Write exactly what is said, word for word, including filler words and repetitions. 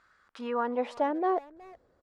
Do you understand that?